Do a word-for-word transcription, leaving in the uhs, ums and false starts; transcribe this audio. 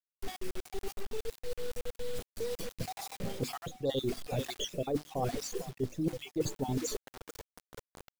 Today, I have five pies, the two biggest ones.